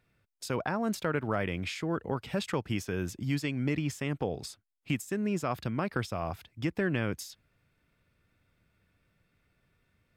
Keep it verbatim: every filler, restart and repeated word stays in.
So Alan started writing short orchestral pieces using MIDI samples. He'd send these off to Microsoft, get their notes,